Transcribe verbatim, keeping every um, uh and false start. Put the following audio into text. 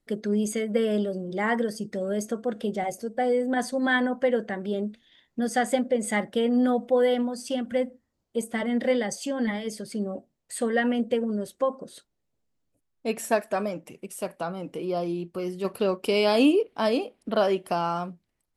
que tú dices de los milagros y todo esto, porque ya esto es más humano, pero también nos hacen pensar que no podemos siempre estar en relación a eso, sino solamente unos pocos. Exactamente, exactamente. Y ahí, pues yo creo que ahí, ahí radica